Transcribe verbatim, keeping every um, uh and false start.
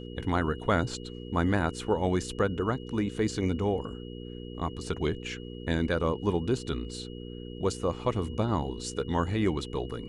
At my request, my mats were always spread directly facing the door, opposite which, and at a little distance, was the hut of boughs that Marheya was building.